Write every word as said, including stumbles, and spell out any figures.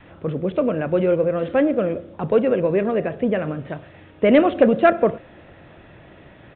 por supuesto con el apoyo del Gobierno de España y con el apoyo del Gobierno de Castilla-La Mancha. Tenemos que luchar por